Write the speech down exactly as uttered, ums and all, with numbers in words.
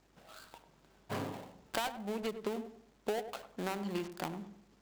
как будет тупок на английском